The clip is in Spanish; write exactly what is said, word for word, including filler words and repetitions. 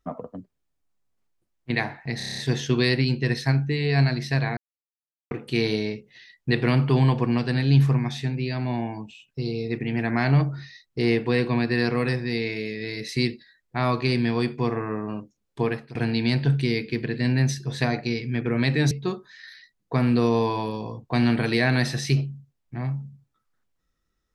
por ejemplo. Mira, eso es súper interesante analizar, ¿ah? Porque de pronto uno por no tener la información, digamos, eh, de primera mano, eh, puede cometer errores de, de decir, ah, ok, me voy por, por estos rendimientos que, que pretenden, o sea, que me prometen esto, cuando, cuando en realidad no es así, ¿no?